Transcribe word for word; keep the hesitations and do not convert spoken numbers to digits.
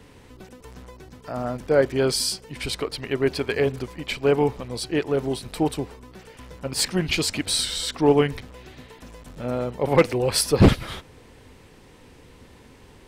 And the idea is you've just got to make your way to the end of each level, and there's eight levels in total. And the screen just keeps scrolling. Um, I've already lost time.